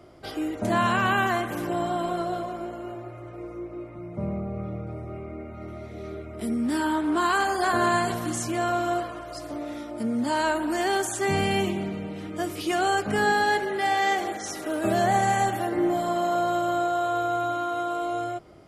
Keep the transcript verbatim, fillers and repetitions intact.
You died for, and now my life is yours, and I will sing of your goodness forever.